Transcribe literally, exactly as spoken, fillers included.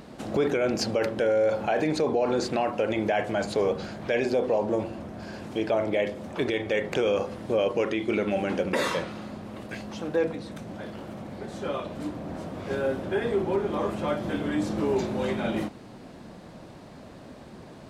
quick runs, but uh, I think so ball is not turning that much, so that is the problem. We can't get get that uh, uh, particular momentum that time. So there is. Yes, uh, uh, today you bowled a lot of short deliveries to Moeen Ali.